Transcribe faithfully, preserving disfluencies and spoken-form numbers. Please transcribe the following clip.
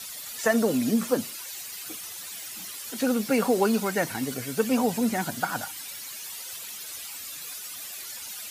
煽动民愤。这个背后我一会儿再谈这个事，这背后风险很大的。